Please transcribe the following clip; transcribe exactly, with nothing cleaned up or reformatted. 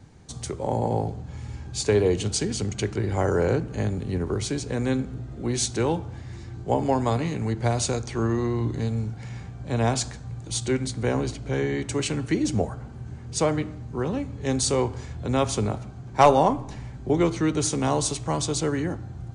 to all state agencies, and particularly higher ed and universities, and then we still want more money, and we pass that through in, and ask students and families to pay tuition and fees more. So, I mean, really? And so enough's enough. How long? We'll go through this analysis process every year.